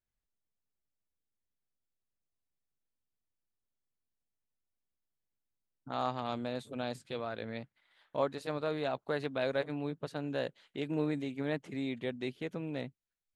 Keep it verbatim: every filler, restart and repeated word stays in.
हाँ हाँ, मैंने सुना है इसके बारे में। और जैसे मतलब ये आपको ऐसे बायोग्राफी मूवी पसंद है, एक मूवी देखी मैंने, थ्री इडियट, देखी है तुमने?